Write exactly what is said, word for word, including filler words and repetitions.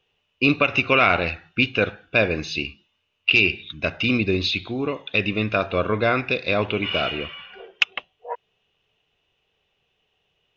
In particolare Peter Pevensie, che, da timido e insicuro, è diventato arrogante e autoritario.